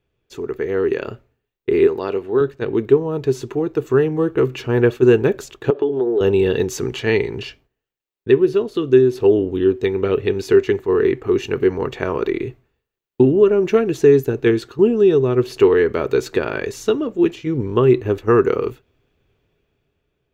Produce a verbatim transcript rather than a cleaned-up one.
sort of area. A lot of work that would go on to support the framework of China for the next couple millennia and some change. There was also this whole weird thing about him searching for a potion of immortality. What I'm trying to say is that there's clearly a lot of story about this guy, some of which you might have heard of.